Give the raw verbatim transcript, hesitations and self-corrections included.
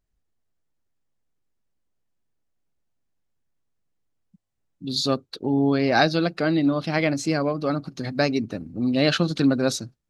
بالظبط. وعايز اقول لك كمان ان هو في حاجه نسيها برضه انا كنت بحبها جدا، ان هي شرطه المدرسه.